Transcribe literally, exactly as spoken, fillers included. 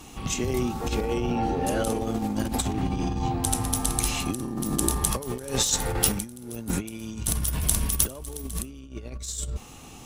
J K Elementary, Q Arrest U N V, Double V X